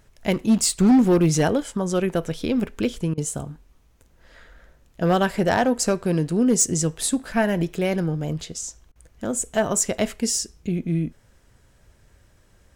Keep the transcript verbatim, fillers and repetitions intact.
en iets doen voor jezelf, maar zorg dat dat geen verplichting is dan. En wat je daar ook zou kunnen doen, is, is op zoek gaan naar die kleine momentjes. Als, als je even je, je